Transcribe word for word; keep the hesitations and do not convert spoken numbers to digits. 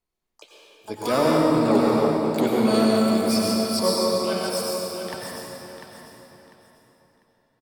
The gallant noble, good man, thinks he is so blessed.